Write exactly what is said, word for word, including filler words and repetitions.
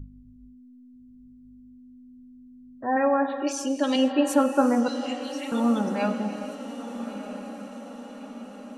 É, eu acho que sim, também pensando também na né?